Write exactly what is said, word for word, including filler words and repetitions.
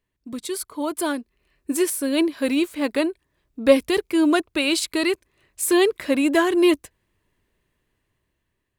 بہٕ چھس کھوژان ز سٲنۍ حریف ہیکن بہتر قیمت پیش کٔرتھ سٲنۍ خریدار نِتھ۔